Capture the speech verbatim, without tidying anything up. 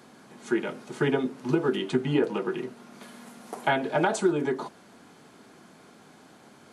freedom, the freedom, liberty, to be at liberty. And, and that's really the